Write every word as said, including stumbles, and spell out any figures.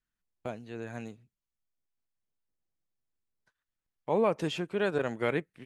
Bence de hani. Vallahi teşekkür ederim. Garip